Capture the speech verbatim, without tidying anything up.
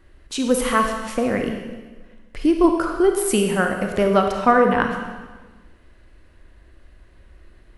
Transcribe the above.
She was half fairy. People could see her if they looked hard enough.